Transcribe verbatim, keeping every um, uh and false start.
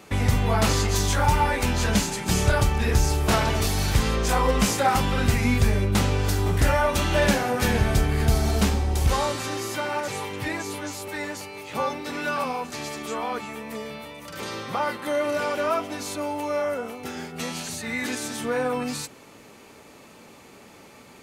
While she's trying just to stop this fight, don't stop believing, girl, America. Bombs inside, fist with spears, hung in love just to draw you near. My girl, out of this whole world, can't you see this is where we start?